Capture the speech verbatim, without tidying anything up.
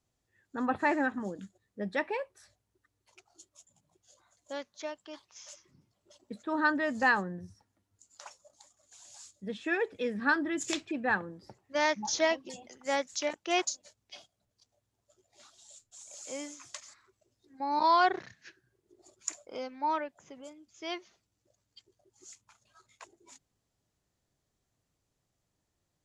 نمبر فايف يا محمود. The jacket The jacket is two hundred pounds. The shirt is one hundred fifty pounds. The jacket The jacket is more uh, more expensive